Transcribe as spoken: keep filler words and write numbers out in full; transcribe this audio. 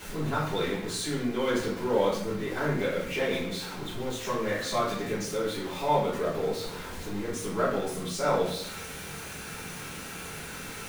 Unhappily, it was soon noised abroad that the anger of James was more strongly excited against those who harboured rebels than against the rebels themselves.